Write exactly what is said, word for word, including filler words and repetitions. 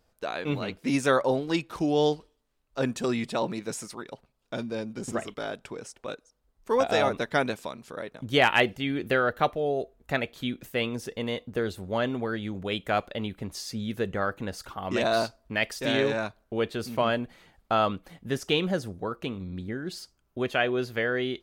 I'm mm-hmm. like, these are only cool until you tell me this is real. And then this right. is a bad twist. But for what they um, are, they're kind of fun for right now. Yeah, I do. There are a couple kind of cute things in it. There's one where you wake up and you can see the Darkness comics yeah. next to yeah, you, yeah. which is mm-hmm. fun. Um, this game has working mirrors, which I was very